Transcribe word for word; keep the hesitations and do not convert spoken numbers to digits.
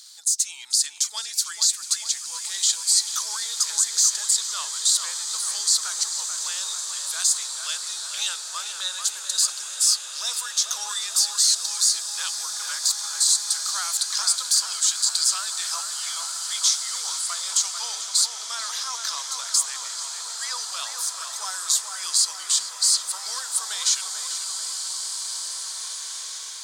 teams in twenty-three strategic locations. Corient has extensive knowledge spanning the full spectrum of planning, investing, lending, and money management disciplines. Leverage Corient's exclusive network of experts to craft custom solutions designed to help you reach your financial goals, no matter how complex they may be. Real wealth requires real solutions. For more information,